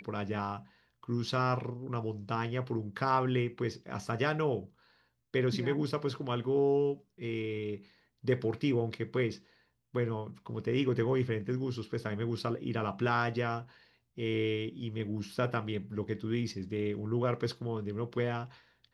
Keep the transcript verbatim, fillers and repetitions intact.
por allá cruzar una montaña por un cable, pues hasta allá no, pero sí me Ya. gusta pues como algo eh, deportivo, aunque pues, bueno, como te digo, tengo diferentes gustos, pues también me gusta ir a la playa eh, y me gusta también lo que tú dices, de un lugar pues como donde uno pueda